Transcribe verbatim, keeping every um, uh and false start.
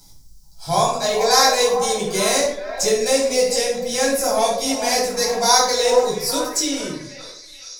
हम अगला रवि दिन के चेन्नई में चैंपियंस हॉकी मैच देखबाक लेल उत्सुक छी।